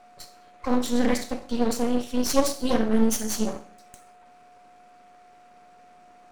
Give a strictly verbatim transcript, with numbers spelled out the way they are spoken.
con sus respectivos edificios y organización.